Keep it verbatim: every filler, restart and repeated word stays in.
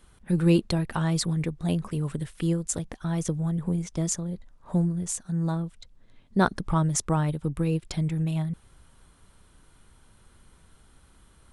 Her great dark eyes wander blankly over the fields like the eyes of one who is desolate, homeless, unloved, not the promised bride of a brave, tender man.